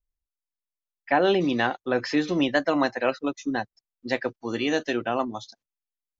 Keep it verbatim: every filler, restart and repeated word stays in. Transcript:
Cal eliminar l'excés d'humitat del material seleccionat, ja que podria deteriorar la mostra.